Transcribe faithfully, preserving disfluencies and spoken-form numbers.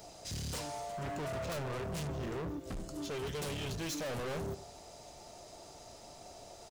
I'm going to put the camera in here. So we're going to use this camera.